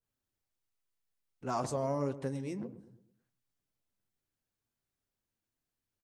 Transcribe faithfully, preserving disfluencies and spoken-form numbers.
لا، عصام عمر التاني مين؟